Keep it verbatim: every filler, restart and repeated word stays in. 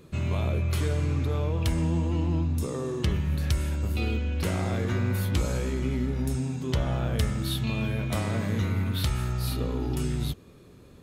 My candle burned, the dying flame blinds my eyes, so is